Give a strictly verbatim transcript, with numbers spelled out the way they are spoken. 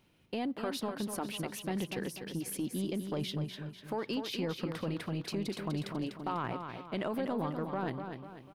and personal consumption expenditures, P C E inflation, for each year from twenty twenty-two to twenty twenty-five and over the longer run.